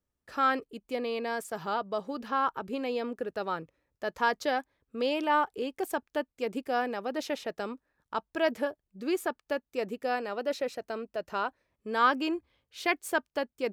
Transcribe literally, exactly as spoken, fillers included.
खान् इत्यनेन सह बहुधा अभिनयं कृतवान्, तथा च मेला एकसप्तत्यधिक नवदशशतं, अप्रध् द्विसप्तत्यधिक नवदशशतं तथा नागिन् षट्सप्तत्यधिक